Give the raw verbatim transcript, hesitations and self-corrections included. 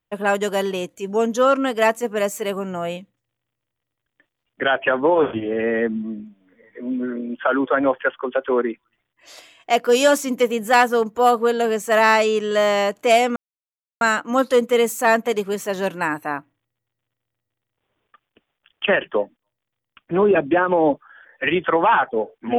Claudio Galletti, buongiorno e grazie per essere con noi. Grazie a voi e un saluto ai nostri ascoltatori. Ecco, io ho sintetizzato un po' quello che sarà il tema molto interessante di questa giornata. Certo, noi abbiamo ritrovato